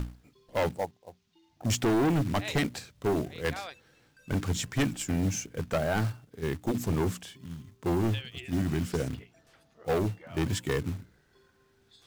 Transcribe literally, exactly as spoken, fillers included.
og, og, og blive stående markant på, at man principielt synes, at der er øh, god fornuft i både at styrke velfærden og lette skatten.